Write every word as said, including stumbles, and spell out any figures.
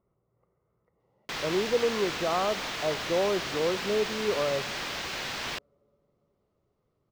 And even in your job, as dull as yours may be, or as